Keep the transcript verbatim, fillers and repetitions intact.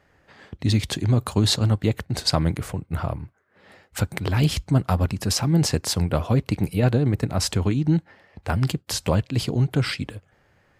die sich zu immer größeren Objekten zusammengefunden haben. Vergleicht man aber die Zusammensetzung der heutigen Erde mit den Asteroiden, dann gibt es deutliche Unterschiede.